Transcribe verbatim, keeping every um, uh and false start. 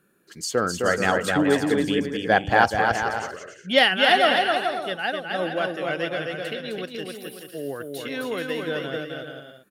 concerns right now. Right now, who is going to be that pass rusher? Yeah, and yeah, I don't, I don't, I don't, I don't know what they, are they going to continue with this four two? Or are they going to